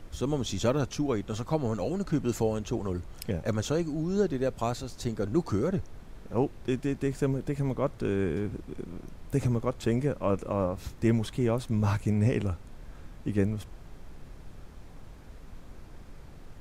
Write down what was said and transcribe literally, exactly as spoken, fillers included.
så må man sige, så er der tur i den, og så kommer man ovenikøbet foran to nul. Ja. Er man så ikke ude af det der pres og tænker, nu kører det? Jo, det, det, det, det, kan man godt, øh, det kan man godt tænke, og, og det er måske også marginaler igen.